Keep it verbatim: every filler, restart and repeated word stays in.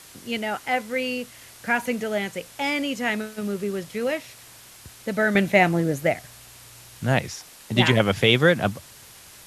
you know, every Crossing Delancey, anytime a movie was Jewish, the Berman family was there. Nice. Did yeah. you have a favorite?